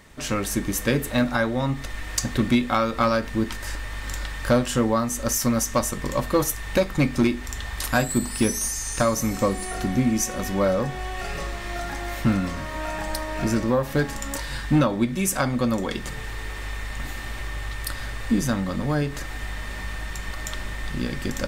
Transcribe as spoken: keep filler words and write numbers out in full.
city-states, and I want to be al allied with culture ones as soon as possible. Of course, technically I could get thousand gold to these as well. Hmm. Is it worth it? No, with these I'm gonna wait. These I'm gonna wait. Yeah, get that.